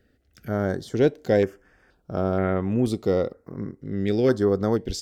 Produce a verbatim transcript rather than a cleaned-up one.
Сюжет кайф, музыка, мелодия у одного персонажа